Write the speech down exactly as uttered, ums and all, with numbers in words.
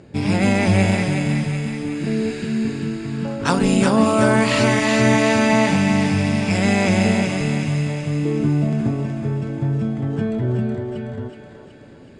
Out of your